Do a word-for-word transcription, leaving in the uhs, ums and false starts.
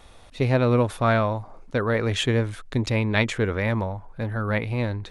She had a little file that rightly should have contained nitrate of amyl in her right hand.